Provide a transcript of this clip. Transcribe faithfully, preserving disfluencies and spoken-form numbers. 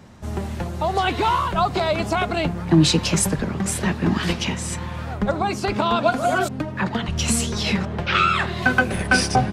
Oh my God! Okay, it's happening. And we should kiss the girls that we want to kiss. Everybody stay calm. What? I want to kiss you. Next.